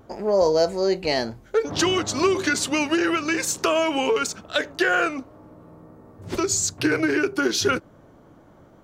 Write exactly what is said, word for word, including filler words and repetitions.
Roll a level again. And George Lucas will re-release Star Wars again! The skinny edition!